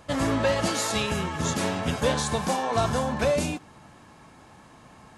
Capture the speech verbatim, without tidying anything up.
better scenes, and best of all, I don't pay